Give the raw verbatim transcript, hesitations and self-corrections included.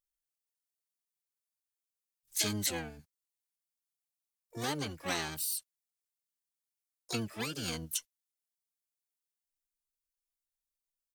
ginger, lemongrass. Ingredient: